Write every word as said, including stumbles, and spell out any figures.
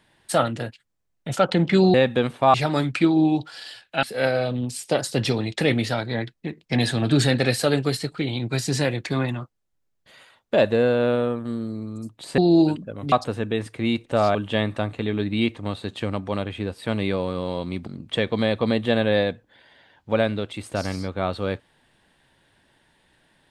Interessante. È fatto in più, È ben fatto. diciamo, in più eh, ehm, sta- stagioni, tre mi sa che, che ne sono. Tu sei interessato in queste qui, in queste serie più o meno? Beh, de- mm, se, Tu, ma di- fatta se ben scritta, coinvolgente anche a livello di ritmo, se c'è una buona recitazione, io mi, cioè come, come genere, volendo ci sta nel mio caso. Ecco.